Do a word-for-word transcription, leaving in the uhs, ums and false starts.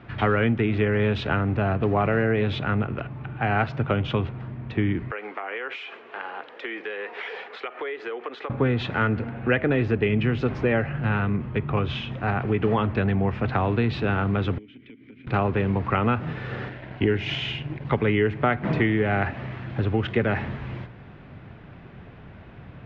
around these areas and uh, the water areas, and I asked the council to bring barriers uh, to the slipways, the open slipways, and recognise the dangers that's there, um, because uh, we don't want any more fatalities, um, as opposed to the fatality in Mulcrana years, a couple of years back, to uh, I suppose get a